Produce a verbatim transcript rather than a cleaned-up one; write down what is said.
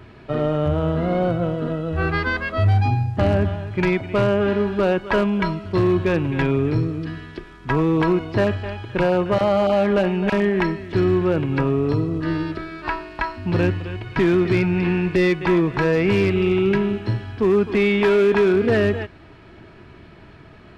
അഗ്നിപർവതം പുകഞ്ഞു, ഭൂചക്രവാളങ്ങൾ ചുവന്നു, മൃത്യുവിന്റെ ഗുഹയിൽ പുതിയൊരു